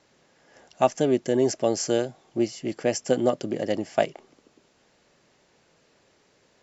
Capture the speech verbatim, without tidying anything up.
after returning sponsors which requested not to be identified